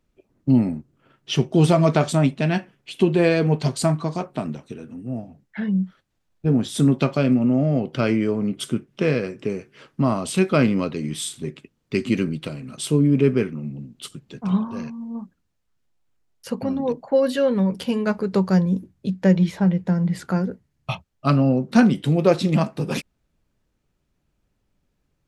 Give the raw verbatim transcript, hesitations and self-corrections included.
うん。職工さんがたくさんいてね、人手もたくさんかかったんだけれども、はい。でも質の高いものを大量に作って、で、まあ世界にまで輸出でき、できるみたいな、そういうレベルのものを作ってあたんで、あ、そこのなんで、工場の見学とかに行ったりされたんですか？あ、あの、単に友達に会っただけ